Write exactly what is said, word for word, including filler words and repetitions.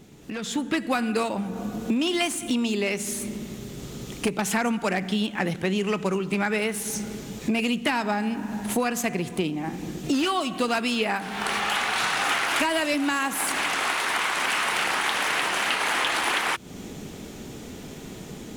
Lo supe cuando miles y miles que pasaron por aquí a despedirlo por última vez me gritaban «Fuerza Cristina». Y hoy todavía, cada vez más,